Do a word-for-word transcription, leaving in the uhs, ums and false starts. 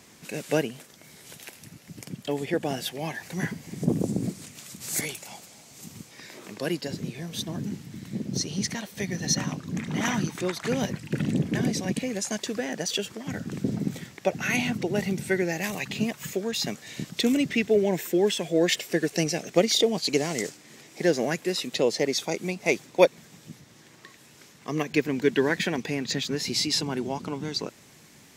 Good buddy. Over here by this water. Come here. There you go. And Buddy doesn't, you hear him snorting? See, he's got to figure this out. Now he feels good. Now he's like, hey, that's not too bad. That's just water. But I have to let him figure that out. I can't force him. Too many people want to force a horse to figure things out. Buddy still wants to get out of here. He doesn't like this. You can tell his head he's fighting me. Hey, what? I'm not giving him good direction. I'm paying attention to this. He sees somebody walking over there. He's like,